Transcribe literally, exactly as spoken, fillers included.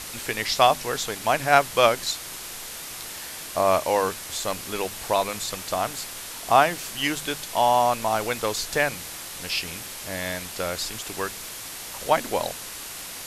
unfinished software, so it might have bugs uh, or some little problems sometimes. I've used it on my Windows ten machine, and uh, seems to work quite well.